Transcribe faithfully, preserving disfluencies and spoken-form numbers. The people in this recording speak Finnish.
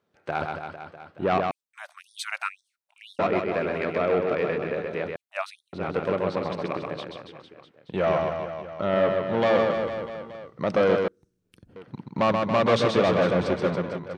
Ja nyt mä yritän itselleni jotain uutta identiteettiä. Ja sehän se tulee samasta tilanteessa. Joo. Mulla on... Mä toi... Mä oon tossa tilanteessa sitten...